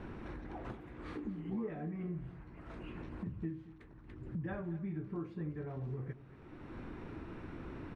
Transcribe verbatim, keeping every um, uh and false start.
Yeah, I mean, it, it, that would be the first thing that I would look at.